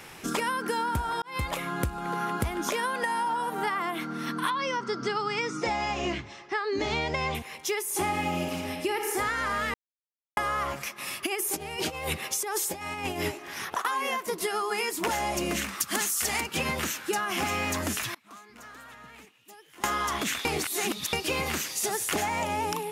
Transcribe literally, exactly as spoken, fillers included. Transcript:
You're going, and you know that all you have to do is stay a minute. Just take your time. Back is ticking, so stay. All you have to do is wait a second. Your hands on mine. The clock is ticking, so stay.